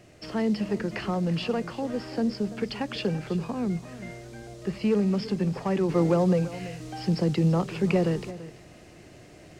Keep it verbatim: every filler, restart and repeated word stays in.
Scientific or common, should I call this sense of protection from harm? The feeling must have been quite overwhelming, since I do not forget it.